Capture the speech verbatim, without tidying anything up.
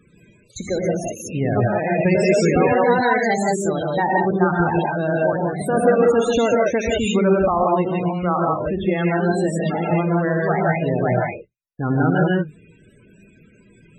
to go to six. Yeah. yeah. Basically, not necessarily. That would not be important. So if it was a short trip, she would have probably brought pajamas and underwear. Right, right, right. Now, none of